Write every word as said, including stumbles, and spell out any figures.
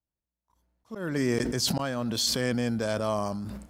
Clearly, it's my understanding that um,